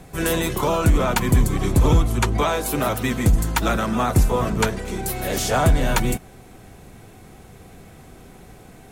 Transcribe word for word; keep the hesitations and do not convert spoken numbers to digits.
Finally call you a baby, we dey go to Dubai soon a baby. Lada Max four hundred K, a shiny a baby.